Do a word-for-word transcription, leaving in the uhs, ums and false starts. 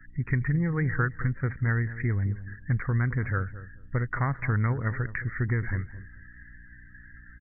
He continually hurt Princess Mary's feelings and tormented her, but it cost her no effort to forgive him.